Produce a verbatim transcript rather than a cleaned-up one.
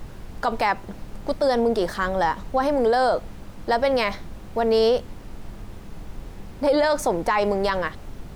กอบแกบกูเตือนมึงกี่ครั้งแล้วว่าให้มึงเลิกแล้วเป็นไงวันนี้ได้เลิกสมใจมึงยังอะ